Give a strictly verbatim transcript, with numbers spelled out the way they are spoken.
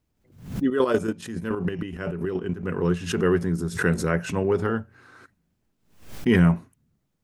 You realize that she's never maybe had a real intimate relationship. Everything's just transactional with her. You know,